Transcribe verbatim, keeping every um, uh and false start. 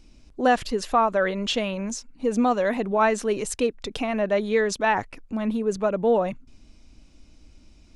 Left his father in chains, his mother had wisely escaped to Canada years back, when he was but a boy.